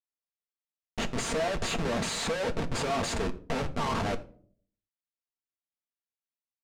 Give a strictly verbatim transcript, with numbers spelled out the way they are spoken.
She said she was so exhausted and tired.